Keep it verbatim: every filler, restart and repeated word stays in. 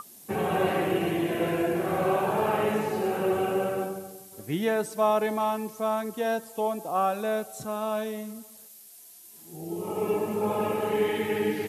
Wie es war im Anfang, jetzt und alle Zeit.